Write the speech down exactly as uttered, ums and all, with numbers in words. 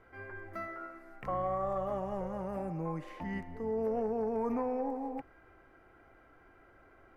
あの人の